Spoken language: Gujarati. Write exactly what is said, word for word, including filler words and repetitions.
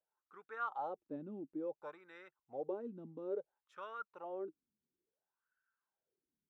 કૃપયા આપ તેનો ઉપયોગ કરીને મોબાઈલ નંબર છ ત્રણ